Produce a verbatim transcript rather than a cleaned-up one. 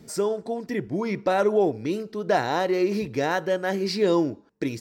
contribui para o aumento da área irrigada na região,